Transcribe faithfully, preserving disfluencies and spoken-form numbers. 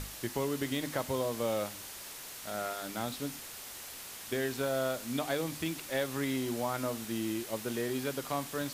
Before we begin, a couple of uh, uh, announcements. There's a no. I don't think every one of the of the ladies at the conference